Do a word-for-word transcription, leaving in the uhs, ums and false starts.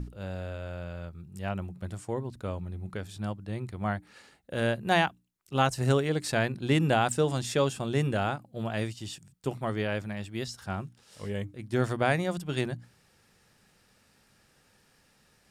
Uh, ja, dan moet ik met een voorbeeld komen. Die moet ik even snel bedenken. Maar uh, nou ja, laten we heel eerlijk zijn. Linda, veel van de shows van Linda, om eventjes toch maar weer even naar S B S te gaan. Oh jee. Ik durf er bijna niet over te beginnen.